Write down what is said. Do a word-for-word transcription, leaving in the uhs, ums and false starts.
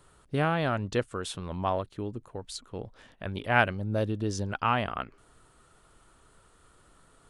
The ion differs from the molecule, the corpuscle, and the atom in that it is an ion.